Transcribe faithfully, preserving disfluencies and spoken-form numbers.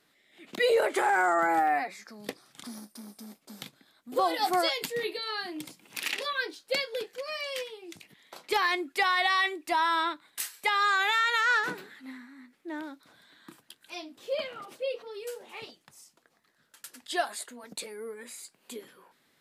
Be a terrorist! Vote for sentry guns! Launch deadly flames! Dun dun dun dun dun dun dun dun. And kill people you hate. Just what terrorists do.